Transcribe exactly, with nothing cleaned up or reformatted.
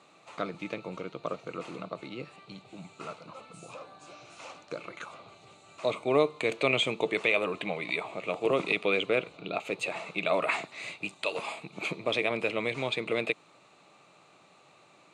calentita en concreto para hacerlo de una papilla y un plátano. ¡Buah! ¡Qué rico! Os juro que esto no es un copia-pega del último vídeo, os lo juro, y ahí podéis ver la fecha y la hora y todo. Básicamente es lo mismo, simplemente